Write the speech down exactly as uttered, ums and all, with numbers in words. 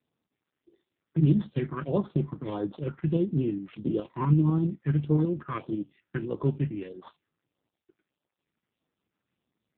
The newspaper also provides up-to-date news via online editorial copy and local videos.